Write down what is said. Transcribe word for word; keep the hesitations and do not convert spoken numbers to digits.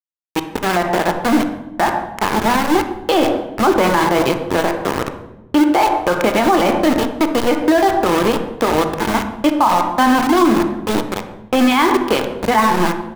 Mosè degli esploratori. Il testo che abbiamo letto dice che gli esploratori tornano e portano non notizie e neanche grano,